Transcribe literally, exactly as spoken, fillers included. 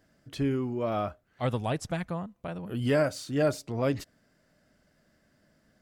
to... Uh, Are the lights back on, by the way? Yes, yes, the lights...